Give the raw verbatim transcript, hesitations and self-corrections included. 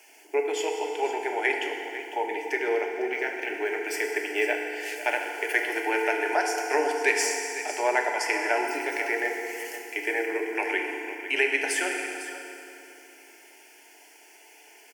Propios ojos todo lo que hemos hecho como Ministerio de Obras Públicas en el gobierno del presidente Piñera para efectos de poder darle más robustez a toda la capacidad hidráulica que tienen, que tienen los ríos. Y la invitación